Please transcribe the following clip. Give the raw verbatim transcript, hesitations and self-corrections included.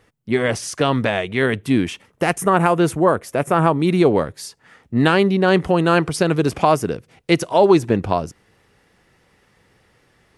You're a scumbag. You're a douche. That's not how this works. That's not how media works. ninety-nine point nine percent of it is positive. It's always been positive.